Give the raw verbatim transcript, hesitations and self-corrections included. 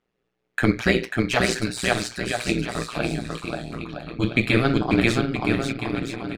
Complete, complete justice, justice, justice, proclaim, proclaim, proclaim, would be given, would be given, be given, given, given.